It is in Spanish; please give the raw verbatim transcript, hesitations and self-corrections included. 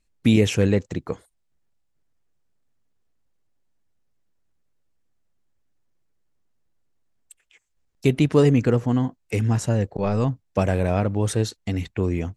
Piezoeléctrico. ¿Qué tipo de micrófono es más adecuado para grabar voces en estudio?